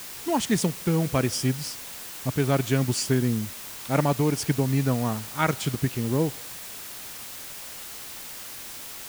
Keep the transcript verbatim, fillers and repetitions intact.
Não acho que eles são tão parecidos, apesar de ambos serem armadores que dominam a arte do pick and roll.